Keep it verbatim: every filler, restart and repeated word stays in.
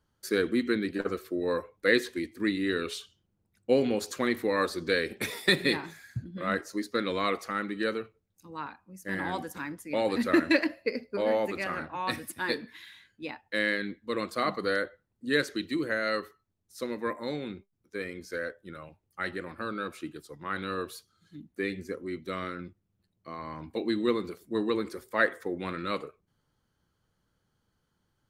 said, we've been together for basically three years, almost twenty-four hours a day. Yeah. Mm-hmm. Right. So we spend a lot of time together. A lot. We spend all the time together. All the time. all the time. All the time. Yeah. And, but on top of that, yes, we do have some of our own things that, you know, I get on her nerves, she gets on my nerves, mm-hmm. things that we've done. Um, but we willing to, we're willing to fight for one another.